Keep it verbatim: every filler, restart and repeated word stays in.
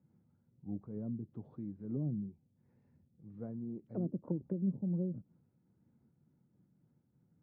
והוא קיים בתוכי, זה לא אני. ואני... אבל אני... אתה כותב מחומריך.